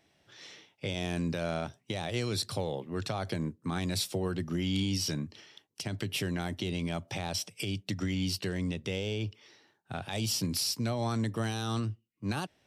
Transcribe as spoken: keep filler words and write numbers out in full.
And, uh, yeah, it was cold. We're talking minus four degrees and temperature not getting up past eight degrees during the day, uh, ice and snow on the ground. Not